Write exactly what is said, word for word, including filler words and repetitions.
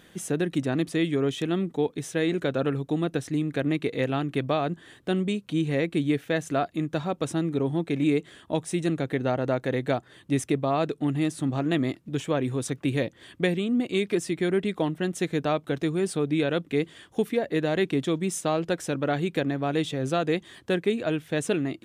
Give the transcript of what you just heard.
सदर की जानिब से यरूशलेम को इसराइल का दारुल हुकूमत तस्लीम करने के ऐलान के बाद तनबीह की है कि ये फ़ैसला इंतहा पसंद गिरोहों के लिए ऑक्सीजन का किरदार अदा करेगा, जिसके बाद उन्हें संभालने में दुश्वारी हो सकती है। बहरीन में एक सिक्योरिटी कॉन्फ्रेंस से खिताब करते हुए सऊदी अरब के खुफिया इदारे के चौबीस साल तक सरबराही करने वाले शहजादे तरकी अल फैसल ने